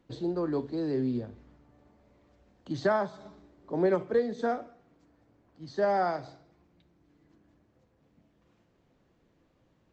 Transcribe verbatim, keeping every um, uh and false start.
haciendo lo que debía. Quizás con menos prensa, quizás